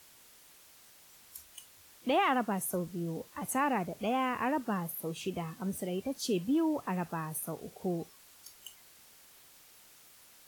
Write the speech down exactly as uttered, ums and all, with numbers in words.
Ɗaya a raba sau biyu a tara da ɗaya a raba sau shida. Amsar ita ce biyu a raba sau uku.